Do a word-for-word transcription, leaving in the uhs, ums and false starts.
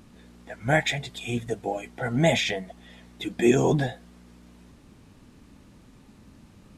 The merchant gave the boy permission to build